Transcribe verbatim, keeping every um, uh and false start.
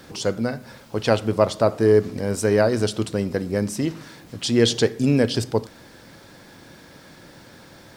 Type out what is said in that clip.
potrzebne, chociażby warsztaty z A I, ze sztucznej inteligencji, czy jeszcze inne, czy spod...